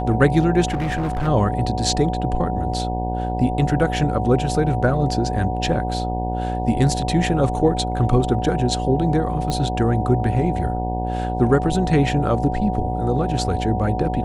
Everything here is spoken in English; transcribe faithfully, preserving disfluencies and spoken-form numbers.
the regular distribution of power into distinct departments, the introduction of legislative balances and checks, the institution of courts composed of judges holding their offices during good behavior, the representation of the people in the legislature by deputies,